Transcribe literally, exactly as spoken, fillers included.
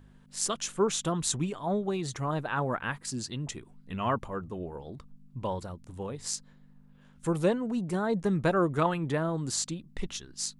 Such first stumps we always drive our axes into, in our part of the world, bawled out the voice. For then we guide them better going down the steep pitches,